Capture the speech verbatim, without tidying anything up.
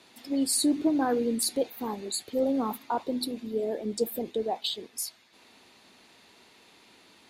Three Supermarine Spitfires peeling off up into the air in different directions.